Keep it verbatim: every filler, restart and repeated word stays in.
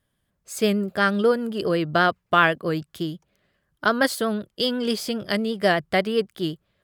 ꯁꯤꯟ ꯀꯥꯡꯂꯣꯟꯒꯤ ꯑꯣꯏꯕ ꯄꯥꯔꯛ ꯑꯣꯏꯈꯤ ꯑꯃꯁꯨꯡ ꯏꯪ ꯂꯤꯁꯤꯡ ꯑꯅꯤꯒ ꯇꯔꯦꯠꯀꯤ